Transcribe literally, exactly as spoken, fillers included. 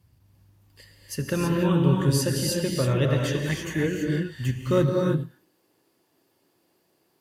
Cet amendement est donc satisfait par la rédaction actuelle du code